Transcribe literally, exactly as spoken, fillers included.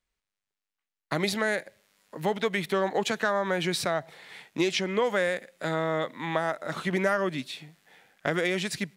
A my sme v období, v ktorom očakávame, že sa niečo nové uh, má ako keby narodiť. A ja vždy